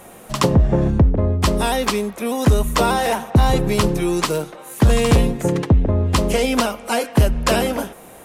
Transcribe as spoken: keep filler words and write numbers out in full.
I've been through the fire, I've been through the flames. Came out like a diamond.